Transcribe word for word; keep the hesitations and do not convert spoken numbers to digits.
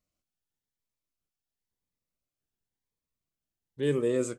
Beleza.